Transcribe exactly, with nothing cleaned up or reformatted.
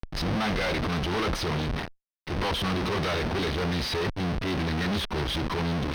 magari con agevolazioni che possono ricordare quelle già messe in piedi negli anni scorsi con